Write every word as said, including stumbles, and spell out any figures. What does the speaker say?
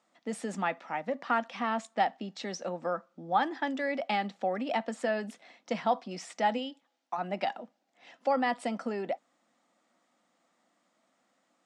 This is my private podcast that features over one hundred forty episodes to help you study on the go. Formats include